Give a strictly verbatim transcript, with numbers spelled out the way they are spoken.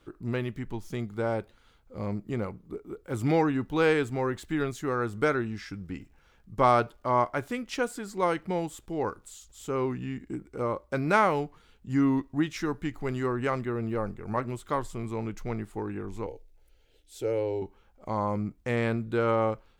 Many people think that, um, you know, as more you play, as more experienced you are, as better you should be. But uh, I think chess is like most sports. So you uh, and now you reach your peak when you're younger and younger. Magnus Carlsen is only twenty-four years old. So um, and uh,